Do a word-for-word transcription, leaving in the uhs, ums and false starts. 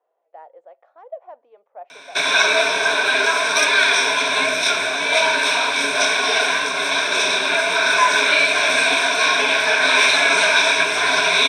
That is, I kind of have the impression that...